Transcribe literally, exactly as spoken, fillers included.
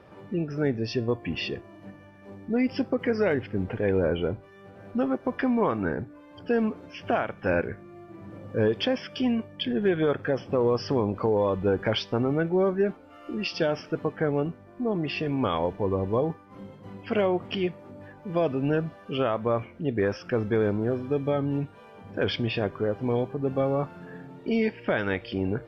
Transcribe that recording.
Link znajdzie się w opisie. No i co pokazali w tym trailerze? Nowe Pokemony, w tym starter. Cheskin, czyli wiewiórka z tą osłonką od kasztana na głowie. Liściasty Pokemon, no mi się mało podobał. Froakie, wodny, żaba, niebieska z białymi ozdobami. Też mi się akurat mało podobała. I Fennekin,